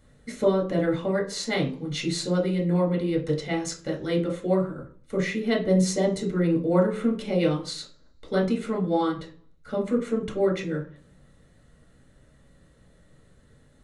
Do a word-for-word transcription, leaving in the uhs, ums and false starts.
She thought that her heart sank when she saw the enormity of the task that lay before her, for she had been sent to bring order from chaos, plenty from want, comfort from torture,